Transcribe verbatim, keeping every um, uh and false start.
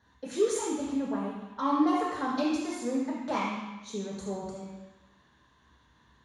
"If you send Dickon away, I'll never come into this room again," she retorted.